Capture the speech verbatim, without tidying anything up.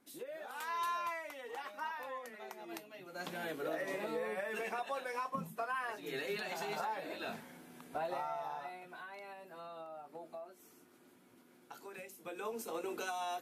Batas ka na, bro. May hapon, may hapon, tanan. Sige, ila, isa-isa. Bale, I'm Ayan, Vocals. Ako na is Balong sa unong ka